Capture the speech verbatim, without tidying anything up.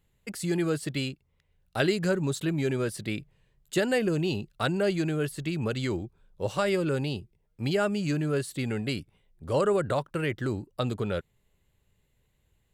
University, Aligarh ముస్లిం university, చెన్నైలోని అన్నా university మరియు ఒహియోలోని మియామి యూనివర్సిటీ నుండి గౌరవ డాక్టరేట్లు అందుకున్నారు.